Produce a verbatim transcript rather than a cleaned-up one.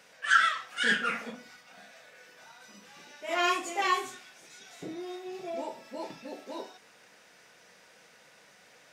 Dance, dance. Whoop, whoop, whoop, whoop.